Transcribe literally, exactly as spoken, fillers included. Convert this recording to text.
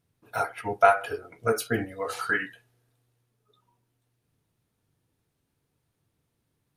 actual baptism. Let's renew our creed.